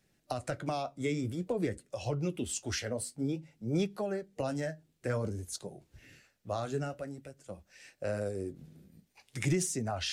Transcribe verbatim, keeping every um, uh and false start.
A tak má její výpověď hodnotu zkušenostní, nikoli planě teoretickou. Vážená paní Petro, kdysi náš